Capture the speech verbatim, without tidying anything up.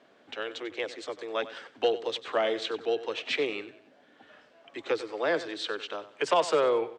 turn, so we can't see something like bolt plus price or bolt plus chain because of the lands that he searched up. It's also